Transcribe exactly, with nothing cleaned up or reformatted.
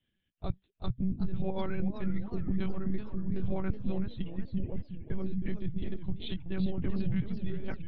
Att, att ni har en, en vision, ni har en mission, ni har ett långsiktigt mål. Jag har brutit ner det kortsiktiga mål, jag har brutit ner